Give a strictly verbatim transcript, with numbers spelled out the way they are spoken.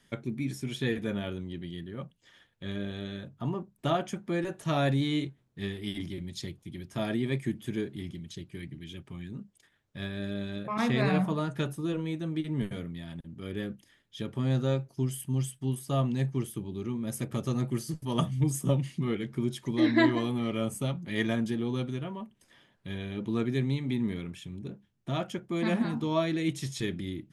farklı bir sürü şey denerdim gibi geliyor. Ee, ama daha çok böyle tarihi e, ilgimi çekti gibi. Tarihi ve kültürü ilgimi çekiyor gibi Japonya'nın. Ee, Vay Şeylere be. falan katılır mıydım bilmiyorum yani. Böyle Japonya'da kurs murs bulsam ne kursu bulurum? Mesela katana kursu falan bulsam böyle kılıç kullanmayı falan öğrensem eğlenceli olabilir ama e, bulabilir miyim bilmiyorum şimdi. Daha çok Hı böyle hani hı. doğayla iç içe bir